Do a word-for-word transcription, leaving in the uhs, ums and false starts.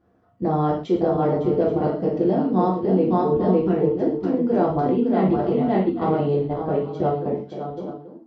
நான் அச்சுதம் அச்சுதம் பக்கத்துல மாப்பிள்ளை மாப்பிள்ளை படுத்து தூங்குற மாதிரி நடிக்கிறேன். அவன் என்ன கடிச்சா கடிச்சாலும்